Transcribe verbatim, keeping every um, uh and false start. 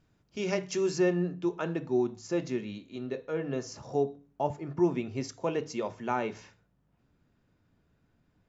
He had chosen to undergo surgery in the earnest hope of improving his quality of life.